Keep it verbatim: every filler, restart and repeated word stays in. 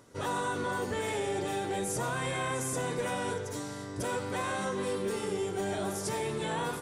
Jeg må bedre hvis jeg er så grønt. Takk vel min livet og kjenner